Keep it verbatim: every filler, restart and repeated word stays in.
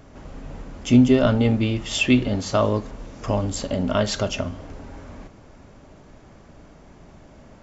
Ginger Onions Beef Sweet and Sour Prawns and Ice Kachang